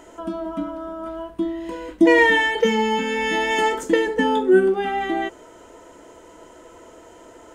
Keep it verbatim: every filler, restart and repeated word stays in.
And it's been the ruin.